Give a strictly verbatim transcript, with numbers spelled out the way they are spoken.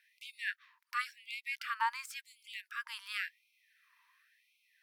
बिमा, माइ हुंलायबाय थानानै जेबो मुलाम्फा गैलिया।